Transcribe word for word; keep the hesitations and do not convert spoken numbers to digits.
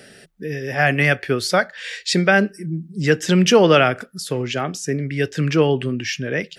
her ne yapıyorsak. Şimdi ben yatırımcı olarak soracağım. Senin bir yatırımcı olduğunu düşünerek.